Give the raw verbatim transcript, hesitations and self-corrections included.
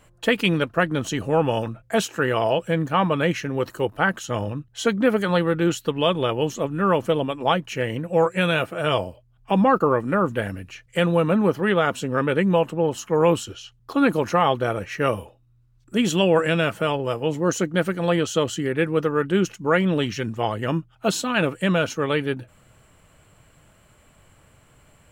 Taking the pregnancy hormone estriol in combination with Copaxone significantly reduced the blood levels of neurofilament light chain, or N F L, a marker of nerve damage, in women with relapsing remitting multiple sclerosis, clinical trial data show. These lower N F L levels were significantly associated with a reduced brain lesion volume, a sign of M S-related